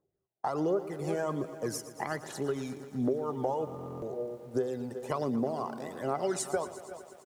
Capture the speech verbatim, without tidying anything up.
I look at him as actually more mobile than Kellen Mond. And I always felt